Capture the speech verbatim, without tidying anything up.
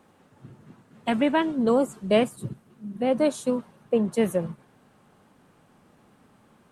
Everyone knows best where the shoe pinches him.